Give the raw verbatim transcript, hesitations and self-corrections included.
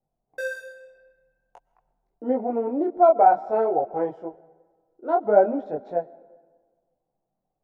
Mihunu nipa baasan wɔ kwan so, na baanu hyɛ kyɛ.